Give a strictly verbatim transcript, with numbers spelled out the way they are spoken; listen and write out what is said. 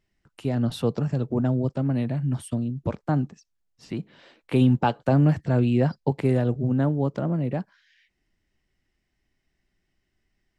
que a nosotros de alguna u otra manera nos son importantes, ¿sí? Que impactan nuestra vida o que de alguna u otra manera